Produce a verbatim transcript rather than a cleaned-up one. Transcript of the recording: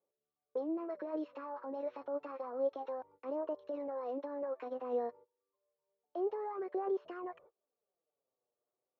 みんなマクアリスターを褒めるサポーターが多いけど、あれをできてるのは遠藤のおかげだよ。遠藤はマクアリスターの